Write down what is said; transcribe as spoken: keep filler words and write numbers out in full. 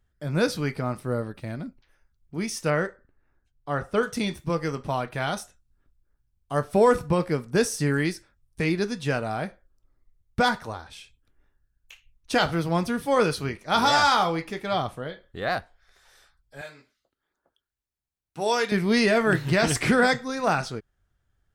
And this week on Forever Canon, we start our thirteenth book of the podcast, our fourth book of this series, Fate of the Jedi, Backlash. Chapters one through four this week. Aha! Yeah. We kick it off, right? Yeah. And boy, did we ever guess correctly last week.